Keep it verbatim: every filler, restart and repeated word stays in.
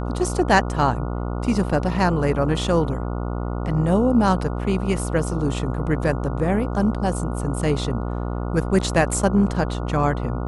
But just at that time, Tito felt a hand laid on his shoulder, and no amount of previous resolution could prevent the very unpleasant sensation with which that sudden touch jarred him.